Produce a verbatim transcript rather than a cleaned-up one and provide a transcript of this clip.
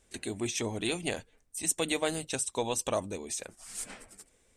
Таки вищого рівня ці сподівання частково справдилися.